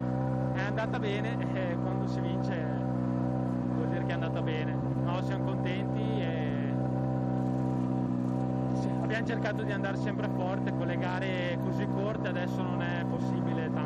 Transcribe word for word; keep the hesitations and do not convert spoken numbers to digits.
È andata bene, e quando si vince vuol dire che è andata bene. No, siamo contenti e abbiamo cercato di andare sempre forte. Con le gare così corte adesso non è possibile tanto.